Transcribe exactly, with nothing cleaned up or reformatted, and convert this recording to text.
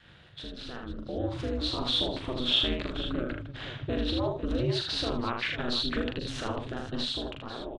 Since then, all things are sought for the sake of the good. It is not the least so much as good itself that is sought by all.